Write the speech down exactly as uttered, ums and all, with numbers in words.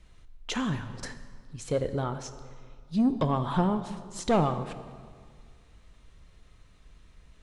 "Child," he said at last, "you are half starved."